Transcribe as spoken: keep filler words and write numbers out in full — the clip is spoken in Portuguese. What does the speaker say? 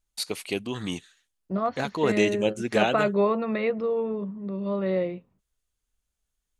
Acho que eu fiquei a dormir. Eu Nossa, acordei de você se madrugada. apagou no meio do do rolê aí.